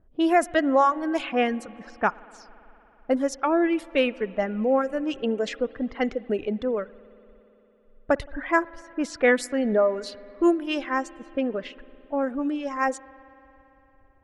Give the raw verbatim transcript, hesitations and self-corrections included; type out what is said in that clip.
He has been long in the hands of the Scots, and has already favored them more than the English will contentedly endure. But perhaps he scarcely knows whom he has distinguished, or whom he has